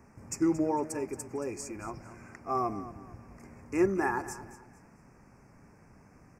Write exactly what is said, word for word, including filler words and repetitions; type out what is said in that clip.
two more will take its place, you know. Um, in that,